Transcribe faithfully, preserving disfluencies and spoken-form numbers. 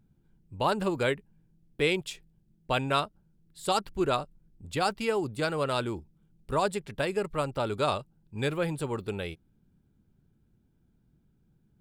బాంధవ్గఢ్, పేంచ్, పన్నా, సాత్పురా జాతీయ ఉద్యానవనాలు project tiger ప్రాంతాలుగా నిర్వహించబడుతున్నాయి.